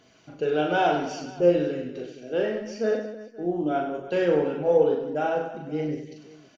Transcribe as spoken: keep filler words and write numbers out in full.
Durante l'analisi delle interferenze, una notevole mole di dati viene